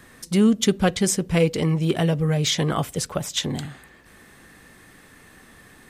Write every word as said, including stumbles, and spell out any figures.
do to participate in the elaboration of this questionnaire.